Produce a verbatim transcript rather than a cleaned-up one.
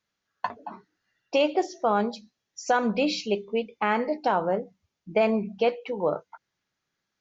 Take a sponge, some dish liquid and a towel, then get to work.